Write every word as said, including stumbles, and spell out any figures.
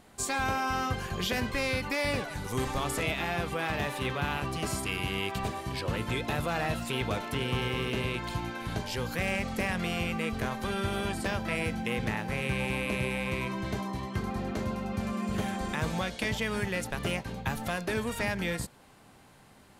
Jeune P D, vous pensez avoir la fibre artistique. J'aurais dû avoir la fibre optique. J'aurais terminé quand vous aurez démarré. À moins que je vous laisse partir afin de vous faire mieux.